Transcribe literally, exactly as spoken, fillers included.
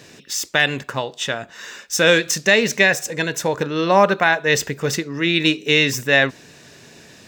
spend culture. So today's guests are going to talk a lot about this because it really is their